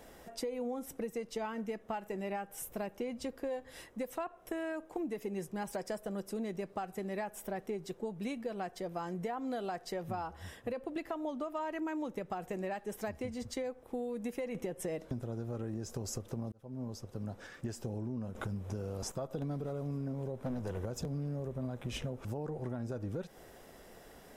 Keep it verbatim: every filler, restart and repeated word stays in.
Cei unsprezece ani de parteneriat strategic, de fapt, cum definiți dumneavoastră această noțiune de parteneriat strategic? Obligă la ceva, îndeamnă la ceva? Republica Moldova are mai multe parteneriate strategice cu diferite țări. Într-adevăr, este o săptămână, de fapt nu o săptămână, este o lună când statele membre ale Uniunii Europene, delegația Uniunii Europene la Chișinău vor organiza diverse